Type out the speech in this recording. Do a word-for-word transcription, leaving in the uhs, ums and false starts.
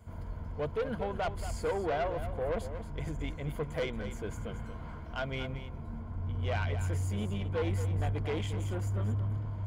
What didn't hold up so well, of course, is the infotainment system. I mean, yeah, it's a C D-based navigation system,